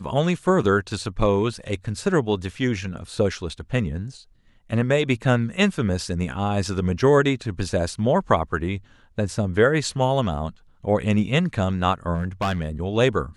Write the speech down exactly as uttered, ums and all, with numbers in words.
only further to suppose a considerable diffusion of socialist opinions, and it may become infamous in the eyes of the majority to possess more property than some very small amount or any income not earned by manual labor.